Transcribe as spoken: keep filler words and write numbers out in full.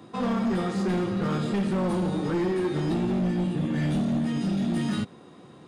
Love yourself, 'cause she's always a woman to me.